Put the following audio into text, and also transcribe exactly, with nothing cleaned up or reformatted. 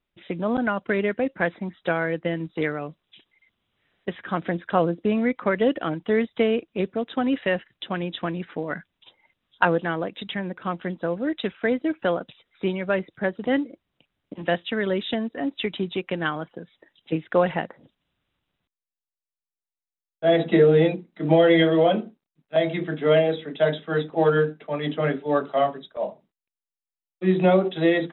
signal an operator by pressing star, then zero. This conference call is being recorded on Thursday, April twenty-fifth, twenty twenty-four. I would now like to turn the conference over to Fraser Phillips, Senior Vice President, Investor Relations and Strategic Analysis. Please go ahead. Thanks, Kayleen. Good morning, everyone. Thank you for joining us for Teck's first quarter twenty twenty-four conference call. Please note today's